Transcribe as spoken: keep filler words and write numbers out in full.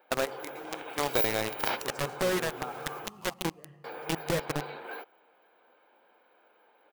भाई क्यों करेगा ये? कोई ना